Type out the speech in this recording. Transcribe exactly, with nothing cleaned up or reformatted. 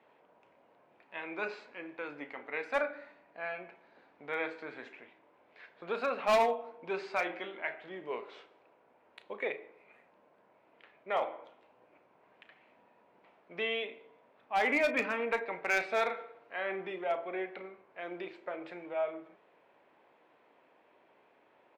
and this enters the compressor, and the rest is history. So this is how this cycle actually works. Okay. Now, the idea behind a compressor and the evaporator and the expansion valve